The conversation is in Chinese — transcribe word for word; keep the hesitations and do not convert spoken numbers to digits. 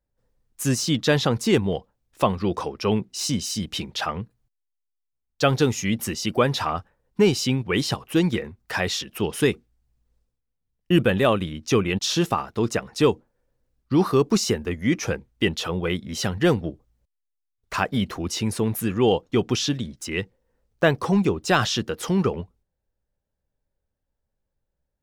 仔细沾上芥末，放入口中细细品尝。张正徐仔细观察，内心微小尊严开始作祟。日本料理就连吃法都讲究，如何不显得愚蠢便成为一项任务。他意图轻松自若又不失礼节，但空有架势的从容。